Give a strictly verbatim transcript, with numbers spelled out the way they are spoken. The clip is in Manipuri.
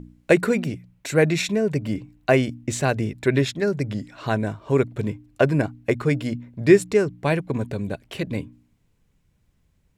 ꯑꯩꯈꯣꯏꯒꯤ ꯇ꯭ꯔꯦꯗꯤꯁꯅꯦꯜꯗꯒꯤ ꯑꯩ ꯏꯁꯥꯗꯤ ꯇ꯭ꯔꯦꯗꯤꯁꯅꯦꯜꯗꯒꯤ ꯍꯥꯟꯅ ꯍꯧꯔꯛꯄꯅꯤ ꯑꯗꯨꯅ ꯑꯩꯈꯣꯏꯒꯤ ꯗꯤꯖꯤꯇꯦꯜ ꯄꯥꯏꯔꯛꯄ ꯃꯇꯝꯗ ꯈꯦꯠꯅꯩ꯫